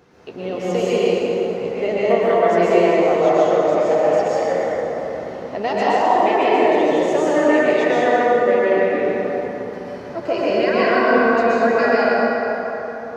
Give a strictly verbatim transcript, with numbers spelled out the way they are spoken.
You'll see the program is and that's all. Maybe cylinder, maybe sure, maybe. Okay, now I'm going to bring it up.